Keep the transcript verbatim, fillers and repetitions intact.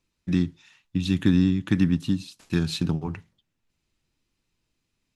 Des, il faisait que des, que des bêtises. C'était assez drôle.